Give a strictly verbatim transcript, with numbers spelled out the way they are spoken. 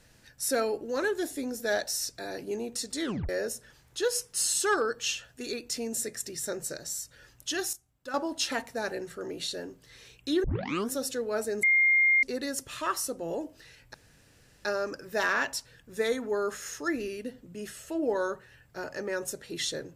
So one of the things that uh, you need to do is just search the eighteen sixty census. Just double check that information. Even if your ancestor was in, it is possible um, that they were freed before uh, emancipation.